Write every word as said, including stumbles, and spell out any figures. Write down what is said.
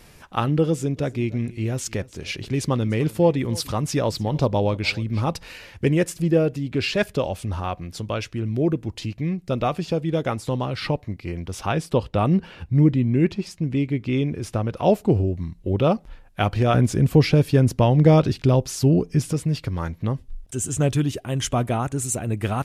Andere sind dagegen eher skeptisch. Ich lese mal eine Mail vor, die uns Franzi aus Montabaur geschrieben hat. Wenn jetzt wieder die Geschäfte offen haben, zum Beispiel Modeboutiquen, dann darf ich ja wieder ganz normal shoppen gehen. Das heißt doch dann, nur die nötigsten Wege gehen ist damit aufgehoben, oder? R P A eins Infochef Jens Baumgart, ich glaube, so ist das nicht gemeint, ne? Das ist natürlich ein Spagat, das ist eine Grat